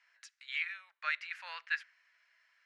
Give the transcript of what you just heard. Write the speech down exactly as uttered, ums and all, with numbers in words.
you, by default, this